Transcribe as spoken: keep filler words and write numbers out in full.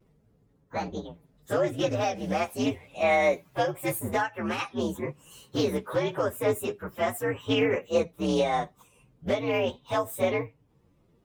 Glad to be here. It's always good to have you, Matthew. Uh, folks, this is Doctor Matt Meisner. He is a clinical associate professor here at the uh, Veterinary Health Center